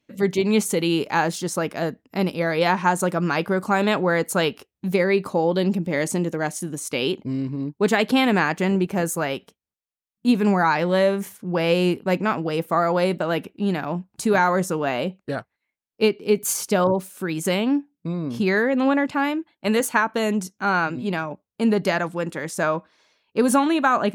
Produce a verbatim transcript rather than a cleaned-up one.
Virginia City as just like a an area has like a microclimate where it's like very cold in comparison to the rest of the state, mm-hmm. which I can't imagine because like even where I live, way like not way far away, but like, you know, two hours away. Yeah. It it's still freezing mm. here in the wintertime. And this happened, um, you know, in the dead of winter. So it was only about like